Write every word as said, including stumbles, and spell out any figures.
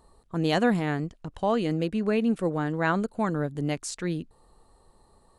On the other hand, Apollyon may be waiting for one round the corner of the next street.